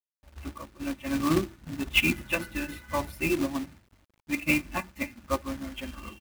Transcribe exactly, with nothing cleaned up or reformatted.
The Governor-General and the Chief Justice of Ceylon became acting Governor-General.